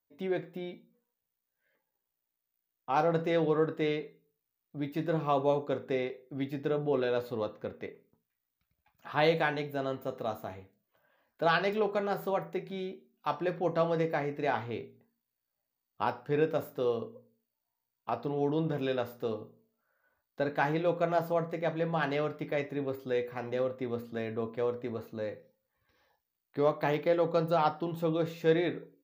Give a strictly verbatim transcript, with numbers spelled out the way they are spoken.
ती व्यक्ती आरडते, ओरडते, विचित्र हावभाव करते, विचित्र बोलायला सुरुवात करते. हा एक अनेक जणांचा त्रास आहे. तर अनेक लोकांना असं वाटतं की आपल्या पोटामध्ये काहीतरी आहे, आत फिरत असतं, आतून ओढून धरलेलं असतं. तर काही लोकांना असं वाटतं की आपल्या मानेवरती काहीतरी बसलंय, खांद्यावरती बसलंय, डोक्यावरती बसलंय, किंवा काही काही लोकांचं आतून सगळं शरीर